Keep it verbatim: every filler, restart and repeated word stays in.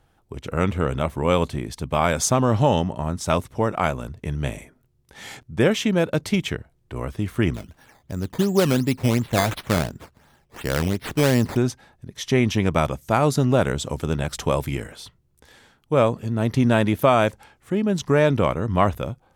which earned her enough royalties to buy a summer home on Southport Island in Maine. There she met a teacher, Dorothy Freeman, and the two women became fast friends, sharing experiences and exchanging about a thousand letters over the next twelve years. Well, in nineteen ninety-five, Freeman's granddaughter, Martha,